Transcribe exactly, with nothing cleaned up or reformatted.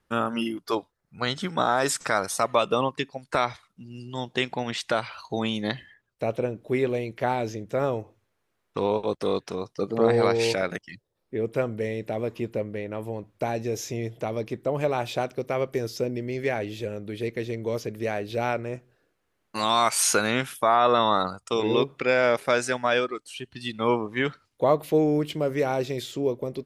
Meu amigo, tô bem demais, cara. Sabadão não tem como tá, não tem como estar ruim, né? Tá tranquilo aí em casa, então? Tô, tô, tô, tô dando uma Pô, relaxada aqui. eu também, tava aqui também, na vontade assim, tava aqui tão relaxado que eu tava pensando em mim viajando, do jeito que a gente gosta de viajar, né? Nossa, nem me fala, mano. Tô louco Viu? pra fazer uma Eurotrip de novo, viu? Qual que foi a última viagem sua? Quanto